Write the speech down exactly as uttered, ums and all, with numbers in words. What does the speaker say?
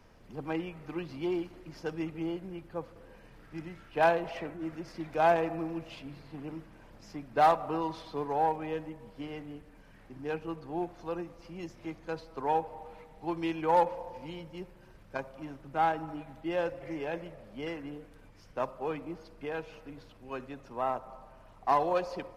Для моих друзей и современников величайшим недосягаемым учителем всегда был суровый Алигьери, и между двух флорентийских костров Гумилев видит, как изгнанник бедный Алигьери стопой неспешный сходит в ад, а Осип